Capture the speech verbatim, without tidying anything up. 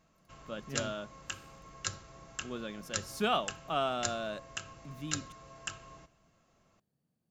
But, yeah. uh, what was I going to say? So, uh, the